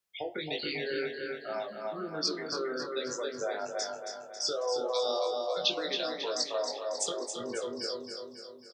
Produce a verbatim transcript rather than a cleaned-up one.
hoping to hear um, rumors that we heard, things like that. So, uh, why don't you break it down for us, Carl? Start with you.